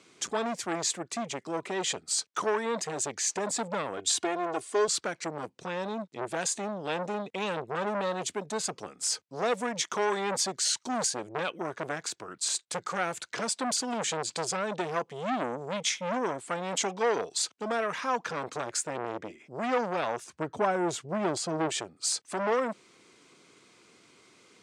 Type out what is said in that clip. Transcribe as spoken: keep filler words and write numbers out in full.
twenty-three strategic locations. Corient has extensive knowledge spanning the full spectrum of planning, investing, lending, and money management disciplines. Leverage Corient's exclusive network of experts to craft custom solutions designed to help you reach your financial goals, no matter how complex they may be. Real wealth requires real solutions. For more